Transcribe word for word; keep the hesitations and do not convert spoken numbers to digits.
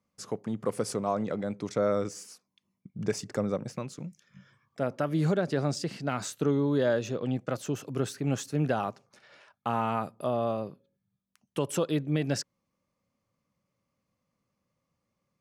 schopný profesionální agentuře s desítkami zaměstnanců? Ta, ta výhoda těchto z těch nástrojů je, že oni pracují s obrovským množstvím dát a uh, to, co i my dnes